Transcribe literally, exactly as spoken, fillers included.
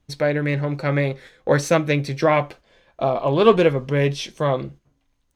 Spider-Man Homecoming or something to drop uh, a little bit of a bridge from